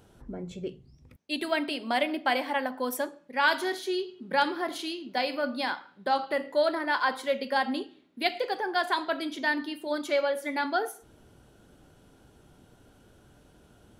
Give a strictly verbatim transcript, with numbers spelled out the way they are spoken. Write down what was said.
మంచిది. ఇటువంటి మరిన్ని పరిహారాల కోసం రాజర్షి బ్రహ్మర్షి దైవజ్ఞ డాక్టర్ కోనాల అచ్చిరెడ్డి గారిని వ్యక్తిగతంగా సంప్రదించడానికి ఫోన్ చేయవలసిన నంబర్స్